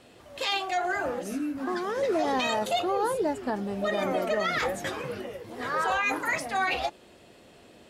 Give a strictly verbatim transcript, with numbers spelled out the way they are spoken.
Kangaroos. Koalas. Koalas, Carmen Miranda. So our first story is